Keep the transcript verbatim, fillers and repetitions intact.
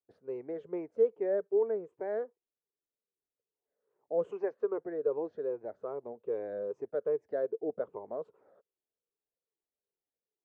Mais je maintiens que pour l'instant, on sous-estime un peu les Devils chez l'adversaire, donc euh, c'est peut-être ce qui aide aux performances.